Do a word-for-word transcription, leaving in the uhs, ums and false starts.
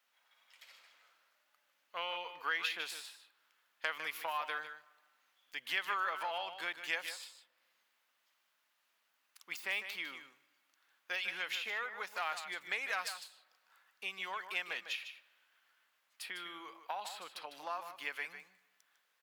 O gracious Heavenly Father, the giver of all good gifts, we thank you that you have shared with us, you have made us in your image to also to love giving,